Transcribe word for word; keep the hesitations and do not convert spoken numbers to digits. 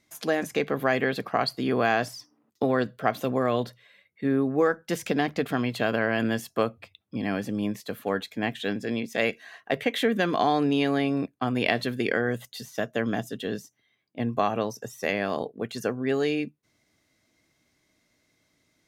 landscape of writers across the U S or perhaps the world who work disconnected from each other. And this book, you know, is a means to forge connections. And you say, I picture them all kneeling on the edge of the earth to set their messages in bottles a sail, which is a really